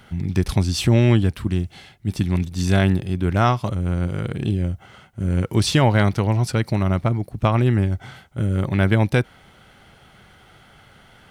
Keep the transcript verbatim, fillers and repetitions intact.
des transitions, il y a tous les métiers du monde du design et de l'art. Euh, et euh, euh, aussi, en réinterrogeant, c'est vrai qu'on n'en a pas beaucoup parlé, mais euh, on avait en tête